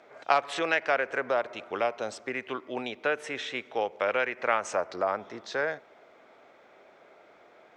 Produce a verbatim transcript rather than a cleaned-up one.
Acțiune care trebuie articulată în spiritul unității și cooperării transatlantice,